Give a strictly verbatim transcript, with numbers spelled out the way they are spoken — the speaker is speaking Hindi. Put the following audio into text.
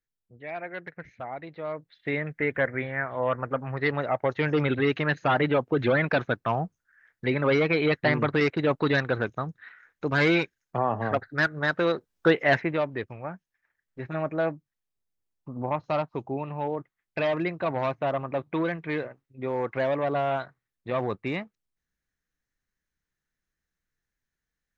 यार अगर देखो सारी जॉब सेम पे कर रही हैं और मतलब मुझे अपॉर्चुनिटी मिल रही है कि मैं सारी जॉब को ज्वाइन कर सकता हूँ, लेकिन वही है कि एक टाइम पर हम्म। तो एक ही जॉब को ज्वाइन कर सकता हूँ। तो भाई हाँ हाँ। सब मैं मैं तो कोई ऐसी जॉब देखूंगा जिसमें मतलब बहुत सारा सुकून हो, ट्रैवलिंग का बहुत सारा मतलब टूर एंड जो ट्रैवल वाला जॉब होती है।